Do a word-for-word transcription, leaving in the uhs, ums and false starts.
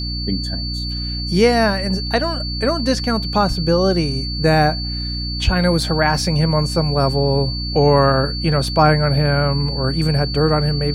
think tanks. Yeah, and I don't I don't discount the possibility that China was harassing him on some level, or, you know, spying on him, or even had dirt on him maybe